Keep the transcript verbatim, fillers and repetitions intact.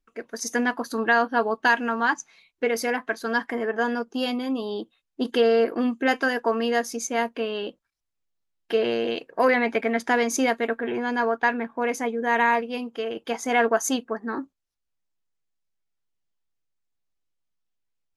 porque pues están acostumbrados a botar nomás, pero sí a las personas que de verdad no tienen y, y que un plato de comida sí sea que, que obviamente que no está vencida, pero que lo iban a botar, mejor es ayudar a alguien que, que hacer algo así, pues, ¿no?